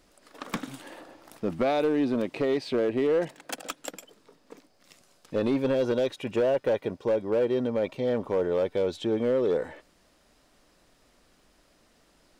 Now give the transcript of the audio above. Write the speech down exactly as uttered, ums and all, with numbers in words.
The battery's in a case right here. And even has an extra jack I can plug right into my camcorder like I was doing earlier.